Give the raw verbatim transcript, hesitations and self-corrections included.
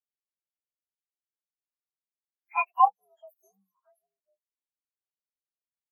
Когда день рождения у Земли?